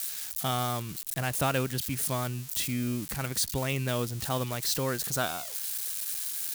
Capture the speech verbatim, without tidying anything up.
Um, and I thought it would just be fun to kind of explain those and tell them like stories, because I,